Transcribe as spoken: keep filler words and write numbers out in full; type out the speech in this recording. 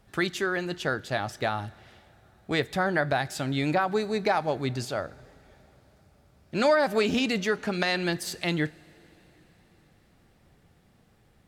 preacher in the church house, God, we have turned our backs on you, and God, we, we've got what we deserve. Nor have we heeded your commandments and your